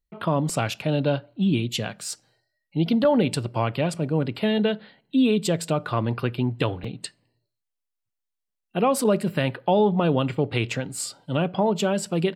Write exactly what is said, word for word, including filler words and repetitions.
com slash Canada E H X. And you can donate to the podcast by going to Canada E H X dot com and clicking Donate. I'd also like to thank all of my wonderful patrons, and I apologize if I get